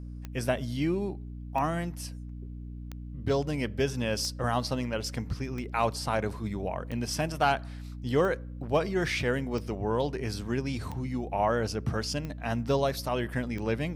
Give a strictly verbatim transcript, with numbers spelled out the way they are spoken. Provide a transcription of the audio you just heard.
is that you aren't building a business around something that is completely outside of who you are, in the sense that you're what you're sharing with the world is really who you are as a person and the lifestyle you're currently living.